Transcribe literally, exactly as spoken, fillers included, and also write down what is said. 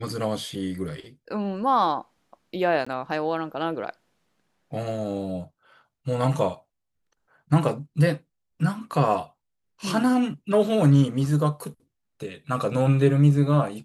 煩わしいぐらい。うん、まあ、嫌やな。早終わらんかなぐらい。ああ、もうなんか、なんか、で、なんか、うん。鼻の方に水がくって、なんか飲んでる水が一